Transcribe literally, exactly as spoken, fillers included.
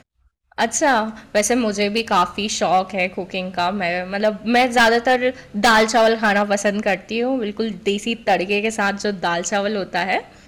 अच्छा, वैसे मुझे भी काफ़ी शौक है कुकिंग का। मैं मतलब मैं ज़्यादातर दाल चावल खाना पसंद करती हूँ, बिल्कुल देसी तड़के के साथ जो दाल चावल होता है